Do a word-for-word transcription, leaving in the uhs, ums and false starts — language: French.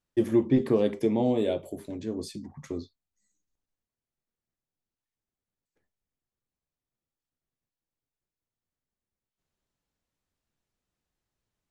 développer correctement et approfondir aussi beaucoup de choses.